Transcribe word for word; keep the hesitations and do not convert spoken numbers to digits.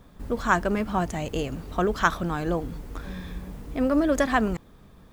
ลูกค้าก็ไม่พอใจเอมเพราะลูกค้าเขาน้อยลงเอมก็ไม่รู้จะทำยังไง